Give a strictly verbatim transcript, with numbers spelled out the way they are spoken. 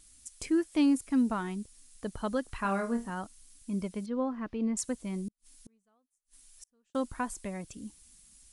Two things combined, the public power without, individual happiness within, results social prosperity.